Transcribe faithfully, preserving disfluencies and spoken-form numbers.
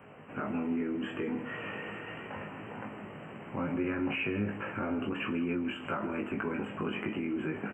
I'm used in like the M shape and literally used that way to go in. Suppose you could use it.